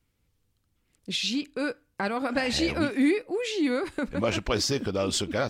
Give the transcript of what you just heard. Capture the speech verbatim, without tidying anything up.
J E. Alors, bah, J E U oui. ou J E. Et moi, je pensais que dans ce cas,